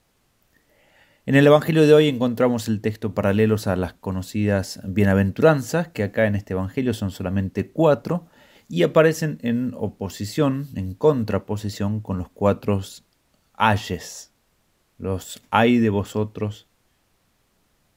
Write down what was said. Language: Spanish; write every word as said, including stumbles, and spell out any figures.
En el Evangelio de hoy encontramos el texto paralelos a las conocidas bienaventuranzas, que acá en este Evangelio son solamente cuatro, y aparecen en oposición, en contraposición con los cuatro ayes, los ay de vosotros